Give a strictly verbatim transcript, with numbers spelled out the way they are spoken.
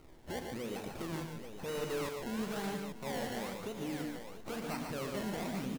hết rồi lại tung, hồ đồ tung ra, hồ hồ kết yêu. Trong khoảng thời gian đó này,